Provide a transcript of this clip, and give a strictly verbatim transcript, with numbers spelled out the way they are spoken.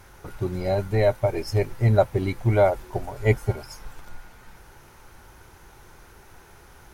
oportunidad de aparecer en la película como extras.